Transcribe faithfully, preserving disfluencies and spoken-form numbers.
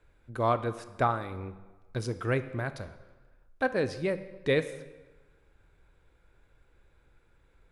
Goddess dying is a great matter, but as yet death